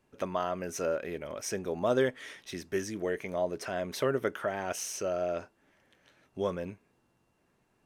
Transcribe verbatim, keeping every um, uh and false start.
The mom is a you know a single mother. She's busy working all the time, sort of a crass uh, woman.